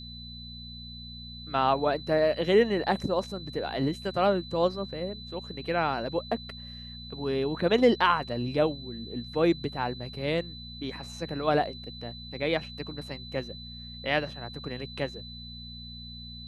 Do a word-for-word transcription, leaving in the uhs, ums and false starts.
ما هو انت غير ان الاكل اصلا بتبقى لسه طالع طازه، فاهم، سخن كده على بقك. و... وكمان القعده، الجو، ال- الفايب بتاع المكان بيحسسك اللي هو لا، انت انت انت جاي عشان تاكل مثلا كذا، قاعد عشان هتاكل هناك كذا.